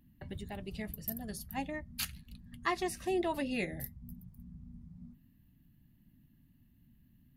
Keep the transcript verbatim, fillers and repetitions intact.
But you gotta be careful. Is that another spider? I just cleaned over here.